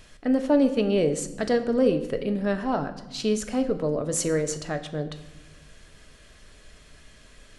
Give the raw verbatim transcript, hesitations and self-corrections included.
And the funny thing is, I don't believe that in her heart she is capable of a serious attachment.